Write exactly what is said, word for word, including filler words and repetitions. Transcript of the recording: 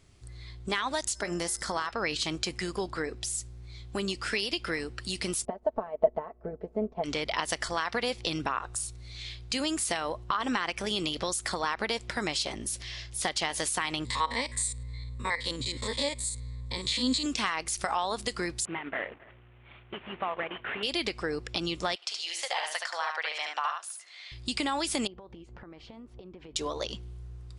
Now let's bring this collaboration to Google Groups. When you create a group, you can specify that that group is intended as a collaborative inbox. Doing so automatically enables collaborative permissions, such as assigning topics, marking duplicates, and changing tags for all of the group's members. If you've already created a group and you'd like to use it as a collaborative inbox, you can always enable these permissions individually.